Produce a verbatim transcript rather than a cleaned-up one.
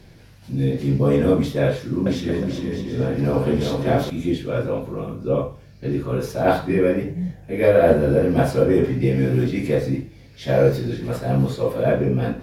این با اینا بیشتر شروع میشه میشه اینا خیلی تفکیکش و از آنفلوانزا خیلی کار سختیه، ولی اگر از نظر مسائل اپیدمیولوژی کسی شرایطی داشت مثلا مسافرت به من